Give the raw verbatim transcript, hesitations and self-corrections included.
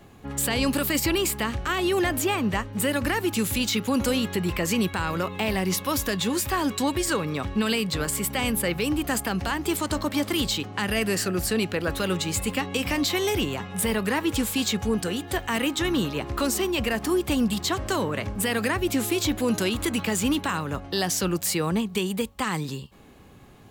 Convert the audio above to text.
Sei un professionista? Hai un'azienda? zero gravity uffici punto it di Casini Paolo è la risposta giusta al tuo bisogno. Noleggio, assistenza e vendita stampanti e fotocopiatrici, arredo e soluzioni per la tua logistica e cancelleria. zero gravity uffici punto it a Reggio Emilia. Consegne gratuite in diciotto ore. zero gravity uffici punto it di Casini Paolo. La soluzione dei dettagli.